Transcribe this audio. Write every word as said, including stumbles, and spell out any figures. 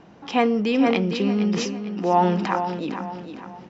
Ken Lim and James Wong Tuck Yim.